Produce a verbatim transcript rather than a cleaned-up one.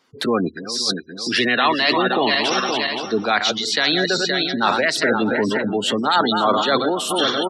eletrônicas. O general nega o encontro. Dugatti disse ainda, na véspera do encontro com Bolsonaro, em nove de agosto,